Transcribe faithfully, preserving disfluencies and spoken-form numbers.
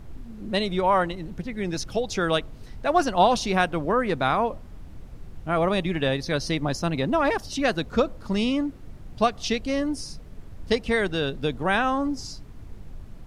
many of you are, and particularly in this culture, like, that wasn't all she had to worry about. All right, what am I going to do today? I just got to save my son again. No, I have to, she had to cook, clean, pluck chickens, take care of the, the grounds,